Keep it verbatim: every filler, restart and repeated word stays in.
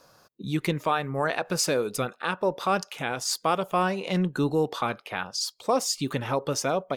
You can find more episodes on Apple Podcasts, Spotify, and Google Podcasts. Plus, you can help us out by